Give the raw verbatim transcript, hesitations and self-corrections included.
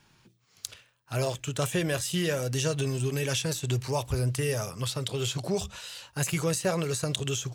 Alors tout à fait, merci euh, déjà de nous donner la chance de pouvoir présenter euh, nos centres de secours. En ce qui concerne le centre de secours